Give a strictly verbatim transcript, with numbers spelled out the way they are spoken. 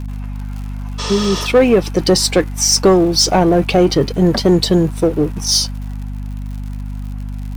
Three of the district's schools are located in Tinton Falls.